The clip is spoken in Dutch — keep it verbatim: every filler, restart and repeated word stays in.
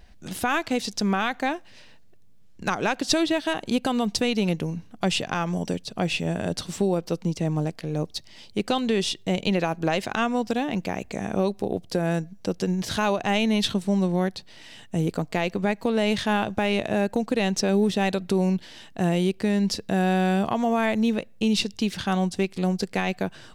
Vaak heeft het te maken... Nou, laat ik het zo zeggen. Je kan dan twee dingen doen als je aanmoddert. Als je het gevoel hebt dat het niet helemaal lekker loopt. Je kan dus eh, inderdaad blijven aanmodderen en kijken. Hopen op de, dat een het gouden ei ineens gevonden wordt. Uh, je kan kijken bij collega, bij uh, concurrenten, hoe zij dat doen. Uh, je kunt uh, allemaal maar nieuwe initiatieven gaan ontwikkelen om te kijken